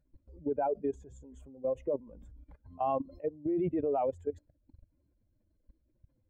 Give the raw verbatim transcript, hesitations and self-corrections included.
without the assistance from the Welsh Government. Um, it really did allow us to